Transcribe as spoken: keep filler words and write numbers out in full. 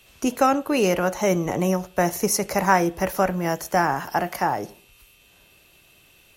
Digon gwir fod hyn yn eilbeth i sicrhau perfformiad da ar y cae.